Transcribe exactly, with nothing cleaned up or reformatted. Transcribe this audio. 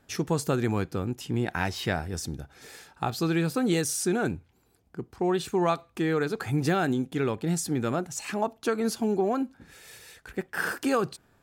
슈퍼스타들이 모였던 팀이 아시아였습니다. 앞서 들으셨던 예스는 그 프로그레시브 락 계열에서 굉장한 인기를 얻긴 했습니다만 상업적인 성공은 그렇게 크게 얻,